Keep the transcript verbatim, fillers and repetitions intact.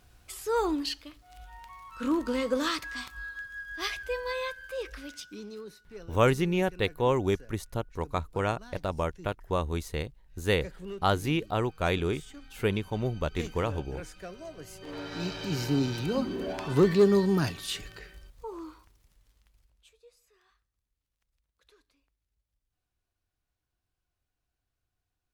Солнышко, круглое, гладкое. Ах ты моя тыквочка. Virginia টেকৰ web পৃষ্ঠাত প্ৰকাশ কৰা এটা বাৰ্তাত কোৱা হৈছে যে আজি আৰু কাইলৈ শ্ৰেণীসমূহ বাতিল কৰা হ'ব।